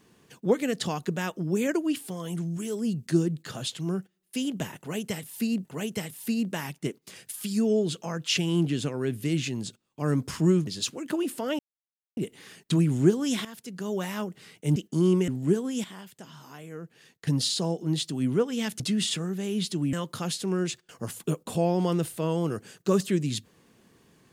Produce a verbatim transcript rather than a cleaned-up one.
We're going to talk about where do we find really good customer feedback, right? That feed, right? That feedback that fuels our changes, our revisions, our improvements. Where can we find it? Do we really have to go out and email? Really have to hire consultants? Do we really have to do surveys? Do we email customers or call them on the phone or go through these